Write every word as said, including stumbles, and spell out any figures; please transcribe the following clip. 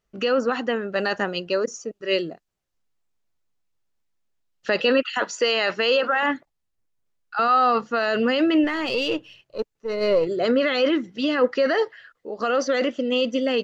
اتجوز واحدة من بناتها، ما اتجوز سندريلا. فكانت حبساها فهي بقى. اه فالمهم انها ايه، ات... الامير عرف بيها وكده، وخلاص، وعرف ان هي دي اللي